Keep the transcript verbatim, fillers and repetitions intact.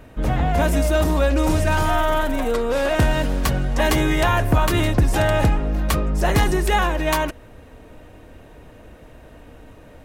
Cause it's so good news on you. Anyway, hard for me to say.